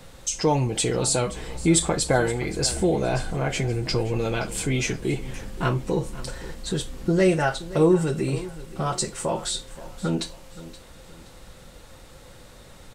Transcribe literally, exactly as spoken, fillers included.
strong material, so use quite sparingly. There's four there. I'm actually going to draw one of them out. Three should be ample. So just lay that over the Arctic fox, and